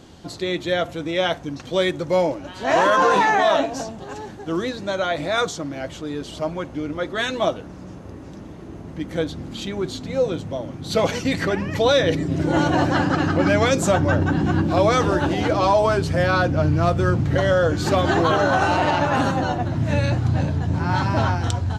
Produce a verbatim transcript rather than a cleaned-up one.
Stage after the act and played the Bones, wherever he was. The reason that I have some actually is somewhat due to my grandmother, because she would steal his bones, so he couldn't play when they went somewhere. However, he always had another pair somewhere.